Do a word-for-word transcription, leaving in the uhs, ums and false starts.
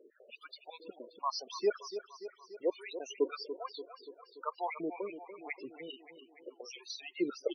В нашем сердце я точно что Господь, которому мы светились